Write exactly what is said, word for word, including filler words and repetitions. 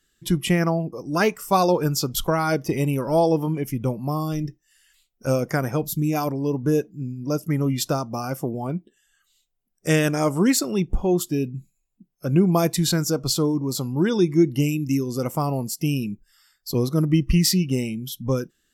YouTube channel. Like, follow, and subscribe to any or all of them if you don't mind. Uh, kind of helps me out a little bit and lets me know you stopped by, for one. And I've recently posted a new My Two Cents episode with some really good game deals that I found on Steam. So it's going to be P C games, but